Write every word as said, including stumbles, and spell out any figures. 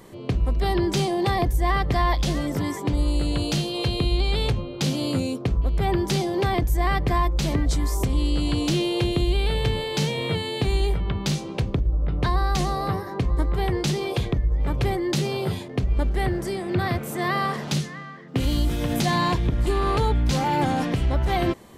Mapenzi unayotaka is with me. Mapenzi unayotaka, can't you see? Ah, mapenzi, mapenzi, mapenzi unayotaka nitakupa. Mapenzi